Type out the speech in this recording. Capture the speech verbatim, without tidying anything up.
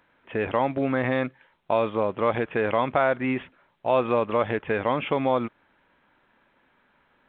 تهران بومهن، آزادراه تهران پردیس، آزادراه تهران شمال